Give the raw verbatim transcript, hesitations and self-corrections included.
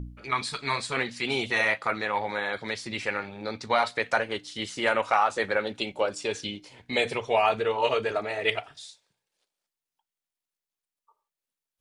Non, so- non sono infinite, ecco, almeno come, come si dice, non, non ti puoi aspettare che ci siano case veramente in qualsiasi metro quadro dell'America.